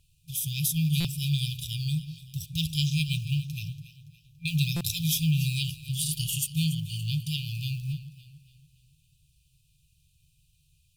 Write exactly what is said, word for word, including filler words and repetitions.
pour se rassembler en famille entre amis pour partager des bons plats. Une de leurs traditions de Noël consiste à suspendre des lanternes en bambou